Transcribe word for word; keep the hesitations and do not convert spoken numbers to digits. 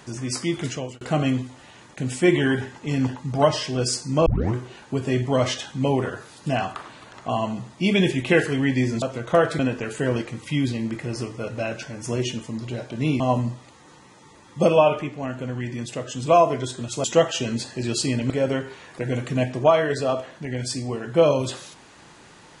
These speed controls are coming configured in brushless mode with a brushed motor. Now, um, even if you carefully read these and they're cartoon, they're fairly confusing because of the bad translation from the Japanese. Um, but a lot of people aren't going to read the instructions at all. They're just going to select instructions, as you'll see in them together. They're going to connect the wires up. They're going to see where it goes.